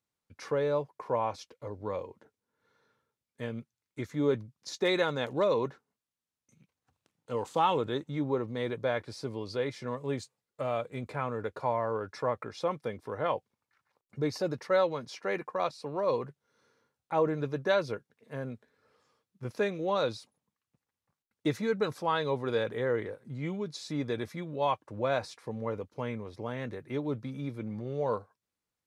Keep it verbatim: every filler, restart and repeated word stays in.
The trail crossed a road. And if you had stayed on that road or followed it, you would have made it back to civilization, or at least uh, encountered a car or a truck or something for help. But he said the trail went straight across the road out into the desert. And the thing was, if you had been flying over that area, you would see that if you walked west from where the plane was landed, it would be even more